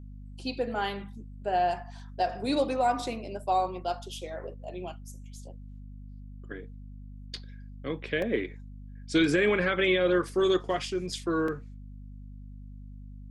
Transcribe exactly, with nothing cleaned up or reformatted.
keep in mind the that we will be launching in the fall, and we'd love to share with anyone who's interested. Great. Okay. So does anyone have any other further questions for